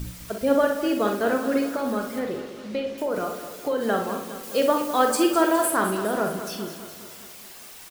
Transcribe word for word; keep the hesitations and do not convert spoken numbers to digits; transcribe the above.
ମଧ୍ୟବର୍ତ୍ତୀ ବନ୍ଦରଗୁଡ଼ିକ ମଧ୍ୟରେ ବେପୋର, କୋଲ୍ଲମ ଏବଂ ଅଝିକଲ ସାମିଲ ରହିଛି।